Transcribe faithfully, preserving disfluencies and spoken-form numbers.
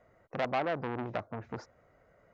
trabalhadores da construção